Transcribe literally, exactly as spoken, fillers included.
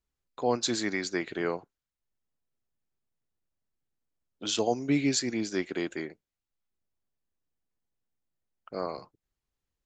कौन सी सीरीज देख रही हो? ज़ॉम्बी की सीरीज देख रही थी? हाँ।